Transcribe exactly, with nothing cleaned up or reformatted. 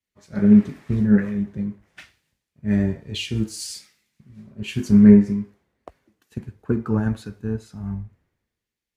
I don't need to clean or anything. And it shoots, it shoots amazing. Take a quick glance at this. Um,